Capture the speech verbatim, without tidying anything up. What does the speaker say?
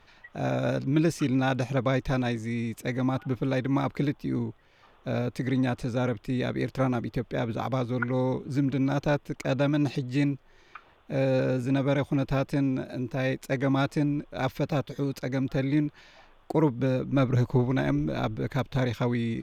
ملسيلنا دحر بايتان ايزي ጸገማት بفላይ ድማ ኣብ ክልቲኡ ትግርኛ ተዛረብቲ ኣብ ኤርትራና ኣብ ኢትዮጵያ ብዛዕባ ዘሎ ዝምድናታት ቀደምን ሕጅን ዝነበረ ኩነታትን እንታይ ጸገማትን ኣፈታትሑ ጸገምተሊን ቁርብ መብርህ ክቡና ኣብ ካብ ታሪኻዊ